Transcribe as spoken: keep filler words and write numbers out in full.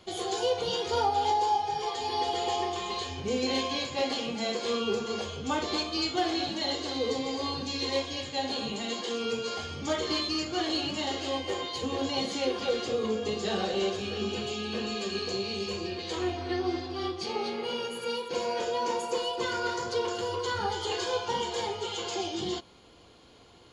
हीरे की कली है तू, मट्टी की बनी है तू, हीरे की कली है तू, मट्टी की बनी है तू, छूने से जो छूट जाएगी।